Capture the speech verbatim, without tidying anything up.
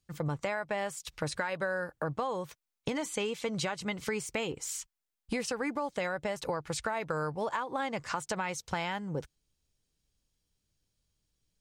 from a therapist, prescriber, or both in a safe and judgment-free space. Your Cerebral therapist or prescriber will outline a customized plan with